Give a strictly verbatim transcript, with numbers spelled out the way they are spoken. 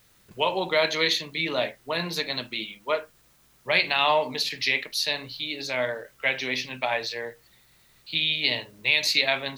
what will graduation be like? When's it going to be? What? Right now, Mister Jacobson, he is our graduation advisor. He and Nancy Evans,